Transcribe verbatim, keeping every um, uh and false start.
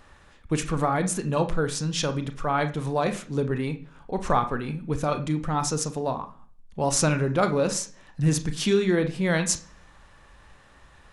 which provides that no person shall be deprived of life, liberty, or property without due process of law, while Senator Douglas and his peculiar adherents